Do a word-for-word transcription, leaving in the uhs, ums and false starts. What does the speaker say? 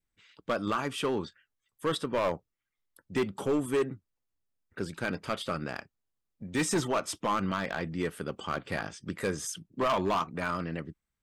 But live shows, first of all, did COVID, because you kind of touched on that, this is what spawned my idea for the podcast, because we're all locked down and everything.